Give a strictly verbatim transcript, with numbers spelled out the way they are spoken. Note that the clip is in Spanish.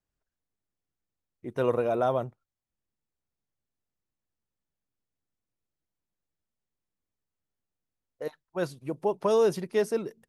y te lo regalaban. Eh, pues yo pu- puedo decir que es el,